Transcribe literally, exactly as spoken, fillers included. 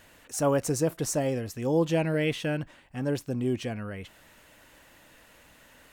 So it's as if to say there's the old generation and there's the new generation.